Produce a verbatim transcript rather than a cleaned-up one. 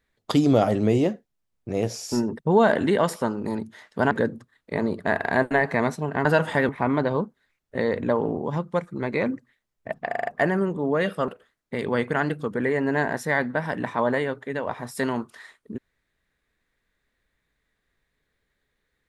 قيمة علمية. ناس. مم. هو ليه اصلا يعني؟ طب انا بجد يعني، أ- انا كمثلا انا عايز اعرف حاجه محمد اهو. آه، لو هكبر في المجال، آه، انا من جوايا خلاص، آه، وهيكون عندي قابليه ان انا اساعد بقى اللي حواليا وكده واحسنهم.